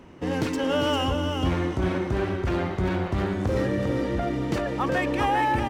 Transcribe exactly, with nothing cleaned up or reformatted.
I'm making